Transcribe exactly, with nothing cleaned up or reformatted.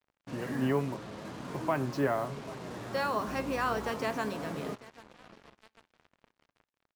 你你有放假？对啊，我 happy hour 再加上你的免。